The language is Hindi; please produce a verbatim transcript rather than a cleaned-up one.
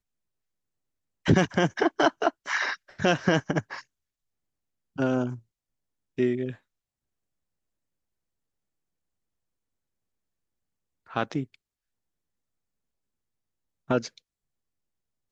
हाँ ठीक है। हाथी। अच्छा।